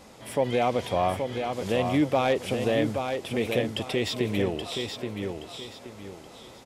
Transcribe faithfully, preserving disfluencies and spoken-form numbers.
from the abattoir, from the abattoir, and then you buy it from them to make into tasty mules.